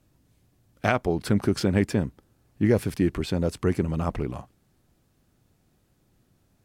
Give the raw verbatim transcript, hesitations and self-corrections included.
Apple, Tim Cook saying, hey, Tim, you got fifty-eight percent. That's breaking a monopoly law.